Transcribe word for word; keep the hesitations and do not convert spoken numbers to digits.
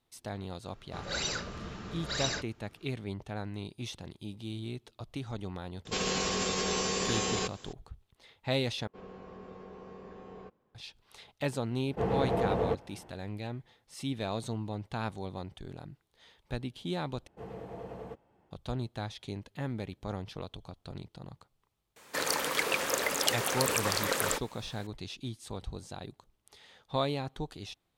tisztelni az apját. Így tettétek érvénytelenné Isten igéjét, a ti hagyományotok. Képmutatók. Helyesen ez a nép ajkával tisztel engem, szíve azonban távol van tőlem. Pedig hiába a tanításként emberi parancsolatokat tanítanak. Ekkor odahívta a sokaságot, és így szólt hozzájuk. Halljátok, és